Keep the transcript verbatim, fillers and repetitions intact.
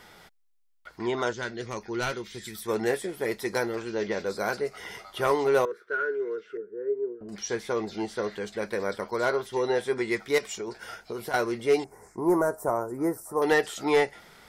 Nie ma żadnych okularów przeciwsłonecznych, tutaj cyganorzy do dziadogady. Ciągle o staniu, o siedzeniu. Przesądni są też na temat okularów słonecznych, będzie pieprzył to cały dzień. Nie ma co, jest słonecznie.